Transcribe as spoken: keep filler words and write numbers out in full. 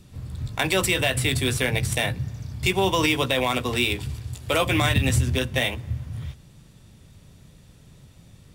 I'm guilty of that too, to a certain extent. People will believe what they want to believe, but open-mindedness is a good thing.